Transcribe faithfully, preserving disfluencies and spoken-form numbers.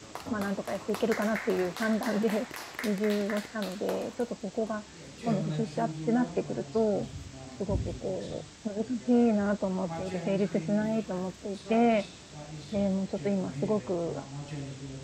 まあ、なんとかやっていけるかなっていう判断で移住をしたので、ちょっとそこが今度出社ってなってくるとすごくこう難しいなと思っていて、成立しないと思っていて、でもうちょっと今すごく